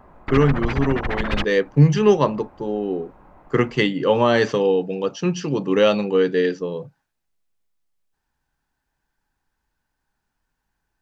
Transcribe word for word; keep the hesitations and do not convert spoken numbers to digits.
그런 요소로 보이는데 봉준호 감독도 그렇게 영화에서 뭔가 춤추고 노래하는 거에 대해서